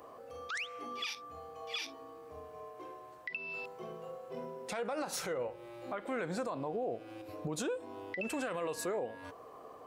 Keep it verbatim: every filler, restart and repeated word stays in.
잘 말랐어요. 알코올 냄새도 안 나고. 뭐지? 엄청 잘 말랐어요.